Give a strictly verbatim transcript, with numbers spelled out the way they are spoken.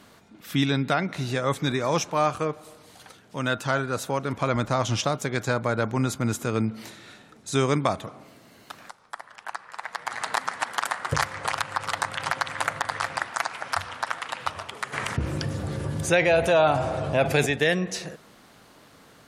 Vielen Dank. Ich eröffne die Aussprache und erteile das Wort dem Parlamentarischen Staatssekretär bei der Bundesministerin Sören Bartol. Sehr geehrter Herr Präsident,